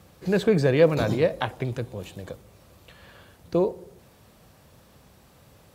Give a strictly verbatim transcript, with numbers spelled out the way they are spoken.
ने इसको एक जरिया बना लिया है एक्टिंग तक पहुंचने का। तो